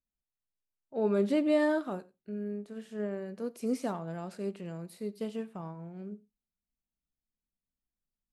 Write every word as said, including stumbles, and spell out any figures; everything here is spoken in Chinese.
我们这边好，嗯，就是都挺小的，然后所以只能去健身房。